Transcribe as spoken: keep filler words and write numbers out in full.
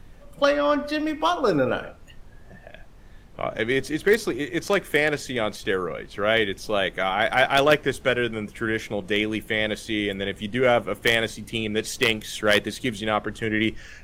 Play on Jimmy Butler tonight. Uh, I mean, it's it's basically it's like fantasy on steroids, right? It's like uh, I I like this better than the traditional daily fantasy. And then if you do have a fantasy team that stinks, right, this gives you an opportunity